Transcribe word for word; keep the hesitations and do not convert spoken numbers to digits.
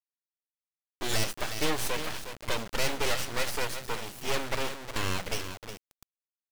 La estación seca comprende los meses de diciembre a abril.